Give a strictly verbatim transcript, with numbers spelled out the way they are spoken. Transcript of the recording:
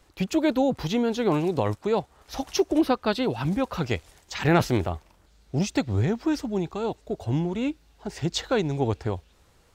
뒤쪽에도 부지 면적이 어느 정도 넓고요. 석축 공사까지 완벽하게 잘 해놨습니다. 우리 주택 외부에서 보니까요, 꼭 건물이 한 세 채가 있는 것 같아요.